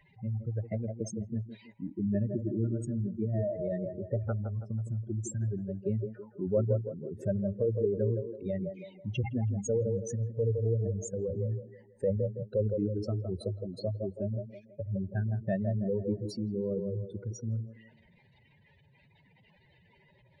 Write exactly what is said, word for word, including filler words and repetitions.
احيانا كذا حاجه بحيث ان احنا المراكز الاولى مثلا نديها يعني اتاحه مناطق مثلا طول السنه بالمجان، وبرضه فالمنطقه زي دوت يعني مش احنا اللي هنسوق نفسنا، الطالب هو اللي هيسوق لنا، فاهم؟ الطالب بيقول صح وصح وصح وفاهم، احنا بنتعامل فعليا اللي هو بي تو سي اللي هو تو كاستمر.